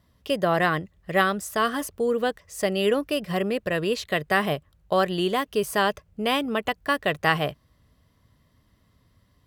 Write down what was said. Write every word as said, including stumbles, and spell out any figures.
के दौरान राम साहसपूर्वक सनेड़ों के घर में प्रवेश करता है और लीला के साथ नैन मटक्का करता है।